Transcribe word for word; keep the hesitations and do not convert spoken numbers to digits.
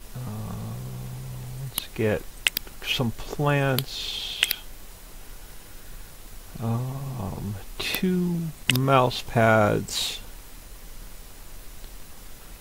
Uh, let's get some plants. Um, two mouse pads.